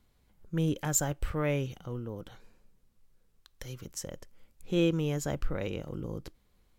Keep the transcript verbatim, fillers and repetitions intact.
me as I pray, O Lord. David said, hear me as I pray, O Lord.